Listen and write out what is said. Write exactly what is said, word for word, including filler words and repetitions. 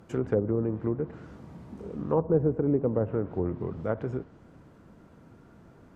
everyone included, not necessarily compassionate cold code. That is